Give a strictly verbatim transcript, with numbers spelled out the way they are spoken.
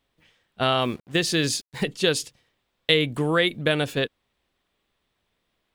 Um, this is just a great benefit